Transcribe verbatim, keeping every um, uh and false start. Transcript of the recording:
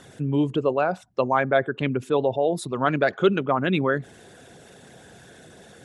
moved to the left. The linebacker came to fill the hole, so the running back couldn't have gone anywhere.